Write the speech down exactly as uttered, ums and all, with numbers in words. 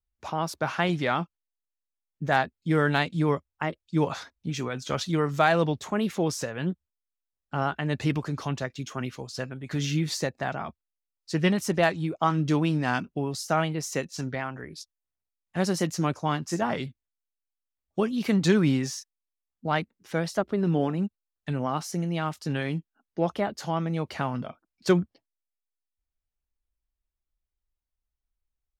past behavior that you're, you're, you're, use your words, Josh, you're available twenty-four seven uh, and then people can contact you twenty-four seven because you've set that up. So then it's about you undoing that or starting to set some boundaries. As I said to my client today, what you can do is like first up in the morning and the last thing in the afternoon, block out time in your calendar. So